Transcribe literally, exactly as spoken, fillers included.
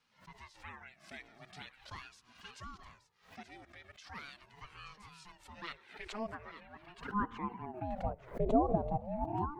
For this very thing would take place, he told us that he would be betrayed into the hands of sinful men. He told them that he would be terrified and evil. He told them that he would